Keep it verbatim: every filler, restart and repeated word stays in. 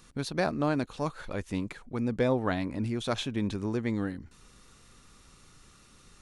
It was about nine o'clock, I think, when the bell rang and he was ushered into the living room.